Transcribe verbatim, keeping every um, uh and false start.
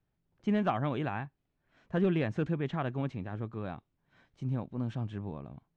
今天早上我一来，他就脸色特别差的跟我请假说，哥呀，今天我不能上直播了吗？